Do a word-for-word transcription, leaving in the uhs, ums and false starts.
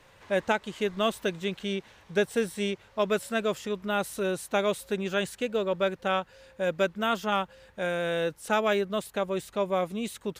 takich jednostek dzięki decyzji obecnego wśród nas starosty niżańskiego Roberta Bednarza. Cała jednostka wojskowa w Nisku